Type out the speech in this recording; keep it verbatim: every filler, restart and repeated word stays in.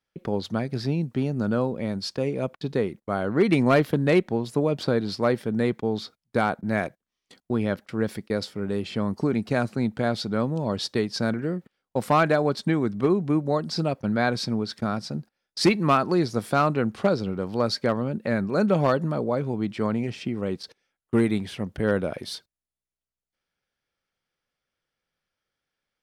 Naples Magazine. Be in the know and stay up to date by reading Life in Naples. The website is life in naples dot net. We have terrific guests for today's show, including Kathleen Passidomo, our state senator. We'll find out what's new with Boo, Boo Mortensen up in Madison, Wisconsin. Seton Motley is the founder and president of Less Government, and Linda Harden, my wife, will be joining us. She writes Greetings from Paradise.